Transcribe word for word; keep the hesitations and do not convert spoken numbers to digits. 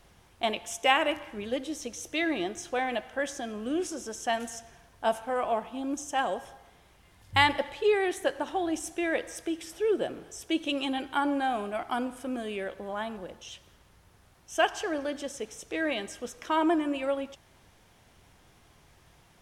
an ecstatic religious experience wherein a person loses a sense of her or himself and appears that the Holy Spirit speaks through them, speaking in an unknown or unfamiliar language. Such a religious experience was common in the early church.